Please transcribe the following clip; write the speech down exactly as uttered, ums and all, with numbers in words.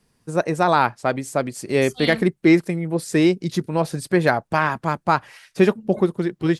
exa- exalar, sabe? Sabe? É, pegar Sim. aquele peso que tem em você e, tipo, nossa, despejar. Pá, pá, pá. Seja por coisa coisa